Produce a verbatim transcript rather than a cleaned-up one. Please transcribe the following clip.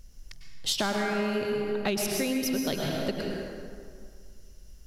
strawberry ice creams with like the